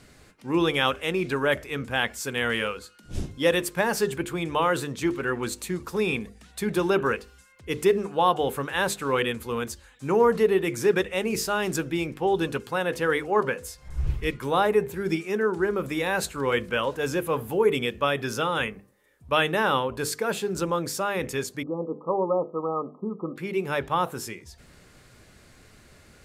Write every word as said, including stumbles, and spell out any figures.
ruling out any direct impact scenarios. Yet its passage between Mars and Jupiter was too clean, too deliberate. It didn't wobble from asteroid influence, nor did it exhibit any signs of being pulled into planetary orbits. It glided through the inner rim of the asteroid belt as if avoiding it by design. By now, discussions among scientists began to coalesce around two competing hypotheses.